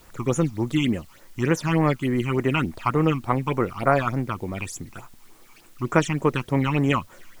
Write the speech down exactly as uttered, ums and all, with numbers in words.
그것은 무기이며 이를 사용하기 위해 우리는 다루는 방법을 알아야 한다고 말했습니다. 루카셴코 대통령은 이어